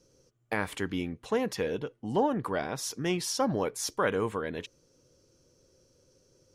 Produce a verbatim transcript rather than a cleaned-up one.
After being planted, lawn grass may somewhat spread over an